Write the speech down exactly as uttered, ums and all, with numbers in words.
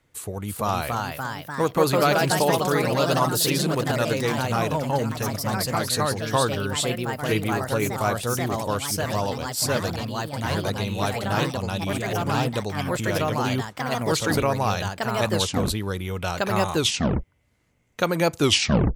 forty-five. forty-five. North Posey Vikings fall to three and eleven on the season with another game tonight at home taking on the Pike Central Chargers. J V will play at five thirty with varsity to follow at seven. Hear that game live tonight on ninety-eight point nine W G I W or stream it online at north posey radio dot com. Coming up this Coming up this